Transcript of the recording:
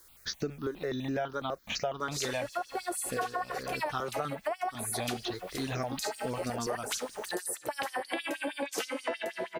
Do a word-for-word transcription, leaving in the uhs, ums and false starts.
böyle ellilerden altmışlardan gelen e, tarzdan hani canım çekti, ilham oradan alarak